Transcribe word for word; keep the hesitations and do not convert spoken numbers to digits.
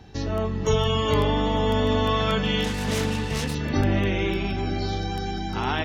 Of the Lord is in his place. I